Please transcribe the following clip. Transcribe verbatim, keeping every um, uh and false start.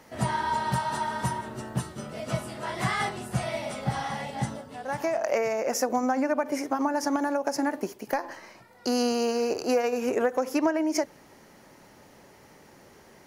La verdad que eh, el segundo año que participamos en la Semana de la Educación Artística y, y, y recogimos la iniciativa.